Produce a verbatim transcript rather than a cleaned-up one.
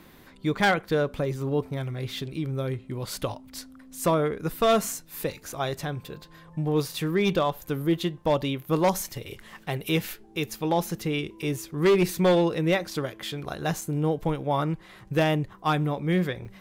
your character plays the walking animation even though you are stopped. So the first fix I attempted was to read off the rigid body velocity, and if its velocity is really small in the x direction, like less than zero point one, then I'm not moving.